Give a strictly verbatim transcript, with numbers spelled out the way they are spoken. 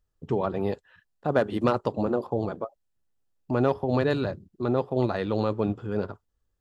จั่วอะไรเงี้ยถ้าแบบหิมะตกมันก็คงแบบว่ามันก็คงไม่ได้แหละมันก็คงไหลลงมาบนพื้นนะครับ